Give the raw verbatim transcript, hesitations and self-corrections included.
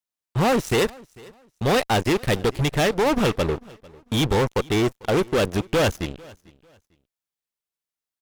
হয় চেফ, মই আজিৰ খাদ্যখিনি খাই বৰ ভাল পালোঁ। ই বৰ সতেজ আৰু সোৱাদযুক্ত আছিল।